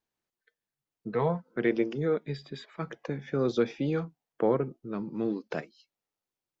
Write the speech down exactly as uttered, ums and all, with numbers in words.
Do religio estis fakte filozofio por la multaj.